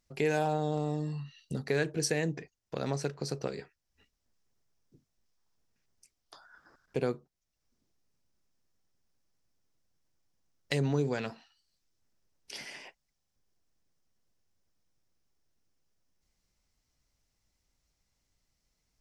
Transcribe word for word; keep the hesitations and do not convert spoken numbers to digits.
queda, nos queda el precedente. Podemos hacer cosas todavía. Pero es muy bueno.